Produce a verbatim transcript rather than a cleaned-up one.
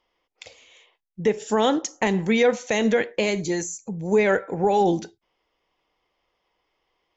The front and rear fender edges were rolled.